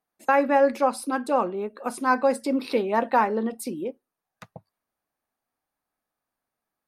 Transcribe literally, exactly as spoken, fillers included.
Bethai fel dros Nadolig os nag oes dim lle ar gael yn y tŷ?